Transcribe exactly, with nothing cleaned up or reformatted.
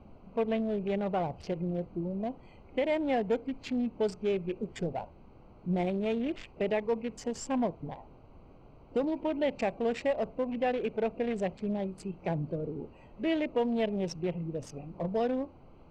podle něj věnovala předmětům, které měl dotyčný později vyučovat. Méně již pedagogice samotné. Tomu podle Čakloše odpovídaly i profily začínajících kantorů. Byli poměrně zběhlí ve svém oboru,